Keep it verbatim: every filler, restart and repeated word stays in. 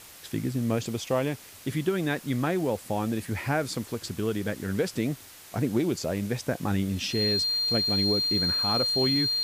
figures in most of Australia. If you're doing that, you may well find that if you have some flexibility about your investing, I think we would say invest that money in shares to make the money work even harder for you.